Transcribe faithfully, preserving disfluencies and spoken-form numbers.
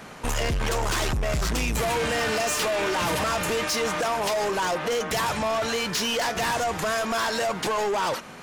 And your hype man, we rollin', let's roll out. My bitches don't hold out. They got Marley G, I gotta burn my little bro out.